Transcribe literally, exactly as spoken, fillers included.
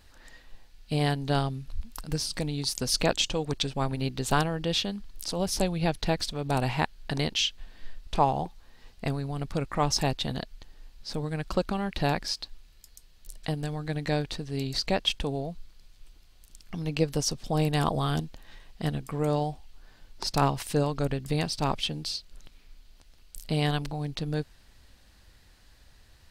And um, this is going to use the sketch tool, which is why we need Designer Edition. So let's say we have text of about a ha an inch tall, and we want to put a crosshatch in it. So we're going to click on our text, and then we're going to go to the sketch tool. I'm going to give this a plain outline and a grill style fill. Go to Advanced Options, and I'm going to move